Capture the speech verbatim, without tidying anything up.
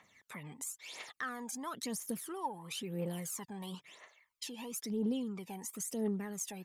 footprints. And not just the floor, she realised suddenly. She hastily leaned against the stone balustrade